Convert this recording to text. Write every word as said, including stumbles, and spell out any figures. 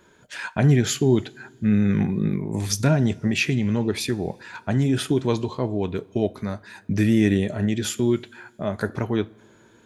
Они рисуют, м, в здании, в помещении много всего. Они рисуют воздуховоды, окна, двери, они рисуют, а, как проходят